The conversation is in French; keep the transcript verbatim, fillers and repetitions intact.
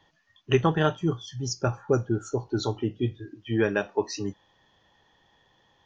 Les températures subissent parfois de fortes amplitudes dues à la proximité.